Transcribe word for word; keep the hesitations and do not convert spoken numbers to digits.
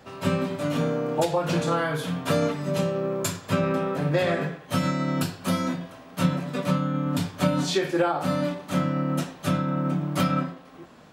a whole bunch of times, and then shift it up.